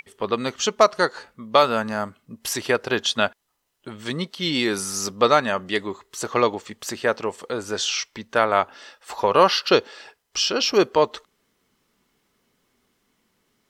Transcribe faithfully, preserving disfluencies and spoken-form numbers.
W podobnych przypadkach badania psychiatryczne. Wyniki z badania biegłych psychologów i psychiatrów ze szpitala w Choroszczy przeszły pod